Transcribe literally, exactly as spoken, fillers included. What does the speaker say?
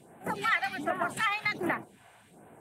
Semua ada masuk bosan nak tu dah.